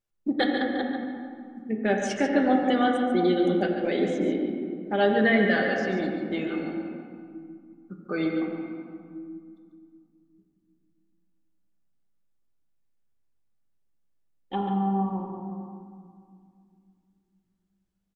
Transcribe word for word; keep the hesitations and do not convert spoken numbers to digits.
なんか資格持ってますっていうのもかっこいいし、パラグライダーが趣味っていうのもかっこいいかも。ああ、